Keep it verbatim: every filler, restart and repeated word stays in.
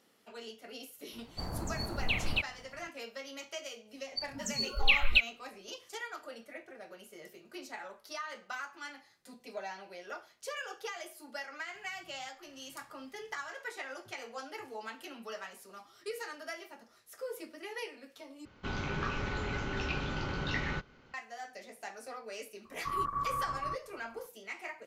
Quelli tristi, super super cheap, avete presente che ve li mettete, perdete dei corni così. C'erano quei tre protagonisti del film, quindi c'era l'occhiale Batman, tutti volevano quello, c'era l'occhiale Superman che quindi si accontentavano, e poi c'era l'occhiale Wonder Woman che non voleva nessuno. Io sono andata lì e ho fatto, scusi, potrei avere l'occhiale di... Guarda, tanto ci stanno solo questi in pratica. E stavano dentro una bustina che era questa.